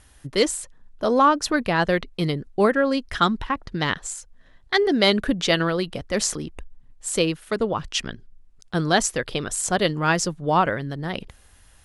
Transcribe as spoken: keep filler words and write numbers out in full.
This, the logs were gathered in an orderly, compact mass, and the men could generally get their sleep, save for the watchman, unless there came a sudden rise of water in the night.